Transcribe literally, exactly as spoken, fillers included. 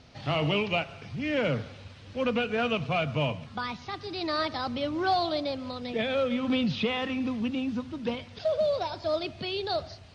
How will that? Here. What about the other five bob? By Saturday night, I'll be rolling in money. Oh, you mean sharing the winnings of the bet? Oh, that's only peanuts.